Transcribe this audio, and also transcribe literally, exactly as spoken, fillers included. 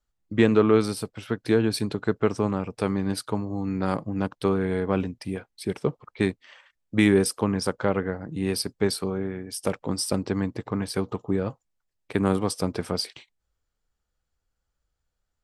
Viéndolo desde esa perspectiva, yo siento que perdonar también es como una, un acto de valentía, ¿cierto? Porque vives con esa carga y ese peso de estar constantemente con ese autocuidado, que no es bastante fácil.